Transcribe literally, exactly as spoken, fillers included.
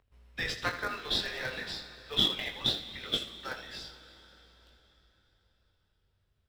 Destacan los cereales, los olivos y los frutales.